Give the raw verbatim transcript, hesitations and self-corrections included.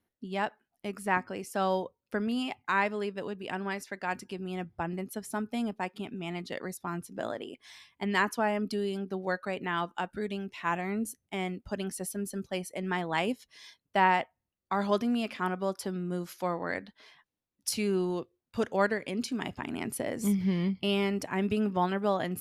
Yep, exactly. So for me, I believe it would be unwise for God to give me an abundance of something if I can't manage it responsibility. And that's why I'm doing the work right now of uprooting patterns and putting systems in place in my life that are holding me accountable to move forward, to put order into my finances. Mm-hmm. And I'm being vulnerable and